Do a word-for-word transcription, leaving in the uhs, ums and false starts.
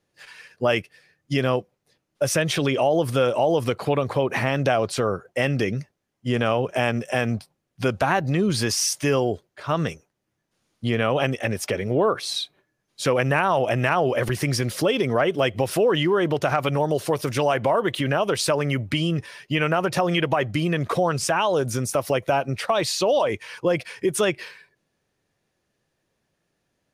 Like, you know, essentially all of the all of the quote unquote handouts are ending, you know, and and the bad news is still coming, you know, and and it's getting worse. So and now and now everything's inflating, right? Like before you were able to have a normal fourth of July barbecue. Now they're selling you bean, you know, now they're telling you to buy bean and corn salads and stuff like that and try soy. Like it's like